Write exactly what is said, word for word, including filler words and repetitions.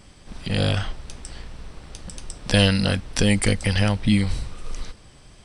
Yeah, then I think I can help you.